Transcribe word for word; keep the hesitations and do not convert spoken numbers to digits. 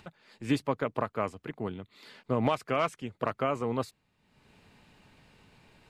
Здесь пока проказа, прикольно. Маска Аски, проказа, у нас